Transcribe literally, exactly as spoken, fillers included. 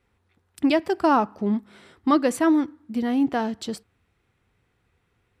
Iată că acum mă găseam dinaintea acest